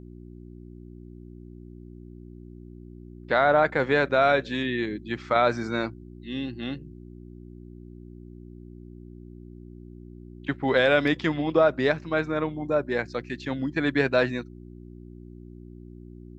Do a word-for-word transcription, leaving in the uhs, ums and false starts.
Caraca, verdade, de fases, né? Uhum. Tipo, era meio que um mundo aberto, mas não era um mundo aberto, só que tinha muita liberdade dentro.